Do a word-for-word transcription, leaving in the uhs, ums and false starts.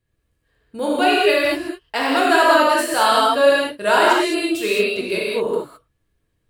ممبئی پٮ۪ٹھٕ احمد آبادس تام کر راجدھانی ٹرین ٹکٹ بُک۔